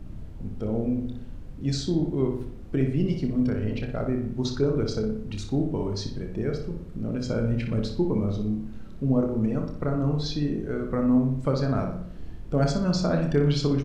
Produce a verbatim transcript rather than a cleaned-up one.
Então, isso uh, previne que muita gente acabe buscando essa desculpa ou esse pretexto, não necessariamente uma desculpa, mas um, um argumento para não se, uh, para não fazer nada. Então, essa mensagem em termos de saúde